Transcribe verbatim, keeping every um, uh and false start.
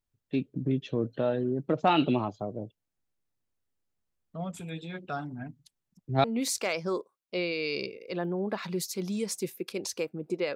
टिक भी छोटा है, ये प्रशांत महासागर। सोच लीजिए, टाइम है। Nysgerrighed, øh, eller nogen, der har lyst til lige at stifte bekendtskab med det der